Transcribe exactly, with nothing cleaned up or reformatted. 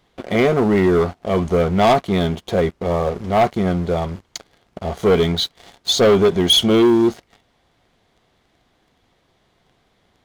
and rear of the knock-end tape, uh, knock-end um, uh, footings, so that they're smooth